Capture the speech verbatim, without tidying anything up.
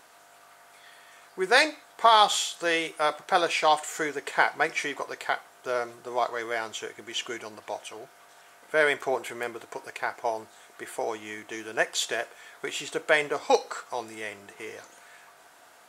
We then pass the uh, propeller shaft through the cap. Make sure you've got the cap um, the right way around so it can be screwed on the bottle. Very important to remember to put the cap on before you do the next step, which is to bend a hook on the end here.